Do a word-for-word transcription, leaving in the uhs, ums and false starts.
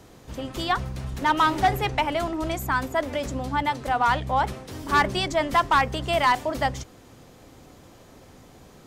किया। नामांकन से पहले उन्होंने सांसद बृजमोहन अग्रवाल और भारतीय जनता पार्टी के रायपुर दक्षिण